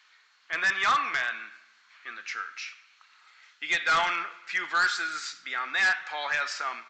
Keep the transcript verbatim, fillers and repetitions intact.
And then young men in the church. You get down a few verses beyond that, Paul has some